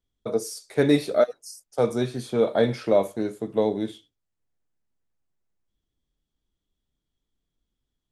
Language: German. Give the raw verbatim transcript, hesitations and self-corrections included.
Das kenne ich als tatsächliche Einschlafhilfe, glaube ich.